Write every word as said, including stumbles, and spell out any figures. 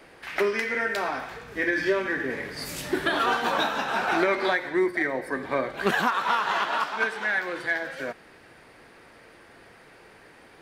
Believe it or not, in his younger days, looked like Rufio from Hook. This man was handsome.